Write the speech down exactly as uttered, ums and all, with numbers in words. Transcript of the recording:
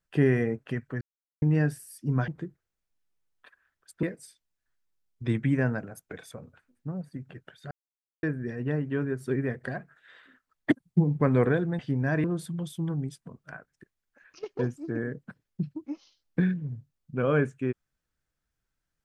que, que pues líneas imagen pues, dividan a las personas, ¿no? Así que pues desde allá y yo de, soy de acá, cuando realmente imaginarios somos uno mismo. Ah, Este, no, es que